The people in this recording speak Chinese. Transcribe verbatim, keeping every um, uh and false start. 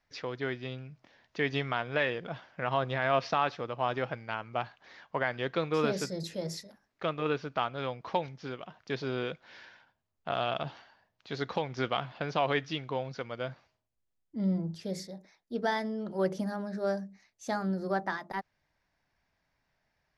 球就已经就已经蛮累了，然后你还要杀球的话就很难吧。我感觉更多的是确实确实。更多的是打那种控制吧，就是呃就是控制吧，很少会进攻什么的。嗯，确实，一般我听他们说，像如果打大